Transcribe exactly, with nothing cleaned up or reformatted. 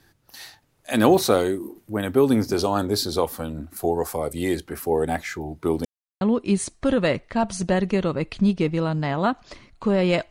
And also, when a building is designed, this is often four or five years before an actual building. Iz prve Kapsbergerove knjige Villanella, koja je